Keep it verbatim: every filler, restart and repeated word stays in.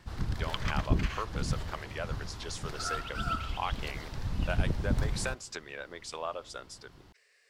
don't have a purpose of coming together, if it's just for the sake of talking, that, that makes sense to me. That makes a lot of sense to me.